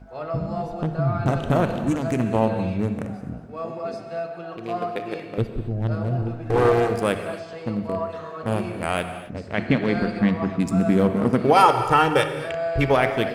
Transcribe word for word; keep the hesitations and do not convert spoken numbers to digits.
We don't get involved in real medicine. Most people want to know. Or it was like, oh God, like, I can't wait for transfer season to be over. I was like, wow, the time that people actually